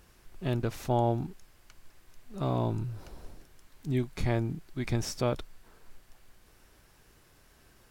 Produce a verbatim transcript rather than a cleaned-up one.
and the form um, you can we can start